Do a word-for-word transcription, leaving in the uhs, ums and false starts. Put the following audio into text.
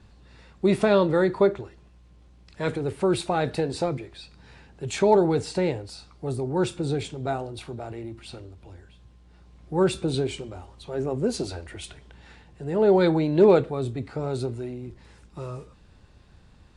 We found very quickly, after the first five, ten subjects, that shoulder width stance was the worst position of balance for about eighty percent of the players. Worst position of balance. So I thought, this is interesting. And the only way we knew it was because of the uh,